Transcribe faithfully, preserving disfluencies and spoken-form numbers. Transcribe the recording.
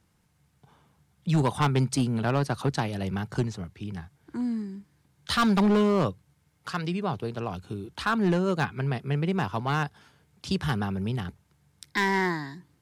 อยู่กับความเป็นจริงแล้วเราจะเข้าใจอะไรมากขึ้นสำหรับพี่นะถ้ามันต้องเลิกคำที่พี่บอกตัวเองตลอดคือถ้ามันเลิกอ่ะมันมันไม่ได้หมายความว่าที่ผ่านมามันไม่นับอ่า